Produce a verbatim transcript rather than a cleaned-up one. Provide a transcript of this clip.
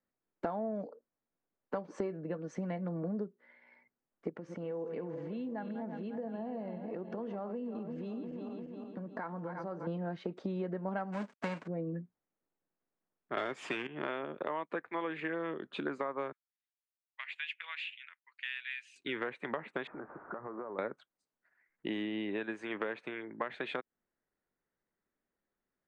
tão, tão cedo, digamos assim, né, no mundo. Tipo assim, eu, eu vi na minha vida, né, eu tão jovem e vi, vi um carro andando sozinho. Eu achei que ia demorar muito tempo ainda. É, sim, é, é uma tecnologia utilizada bastante pela China, porque eles investem bastante nesses carros elétricos e eles investem bastante